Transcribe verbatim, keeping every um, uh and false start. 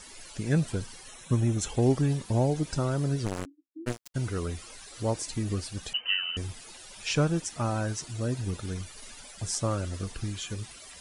The infant, whom he was holding all the time in his arms tenderly, whilst he was vituperating, shut its eyes languidly, a sign of appreciation.